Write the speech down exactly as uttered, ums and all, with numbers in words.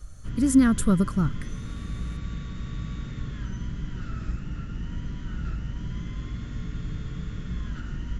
It is now twelve o'clock.